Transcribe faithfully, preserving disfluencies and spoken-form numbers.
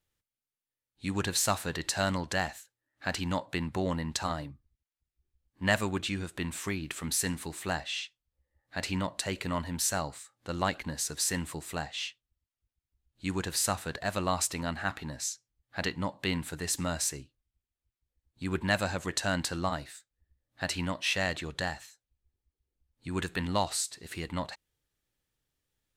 You would have suffered eternal death had he not been born in time. Never would you have been freed from sinful flesh had he not taken on himself the likeness of sinful flesh. You would have suffered everlasting unhappiness had it not been for this mercy. You would never have returned to life had he not shared your death. You would have been lost if he had not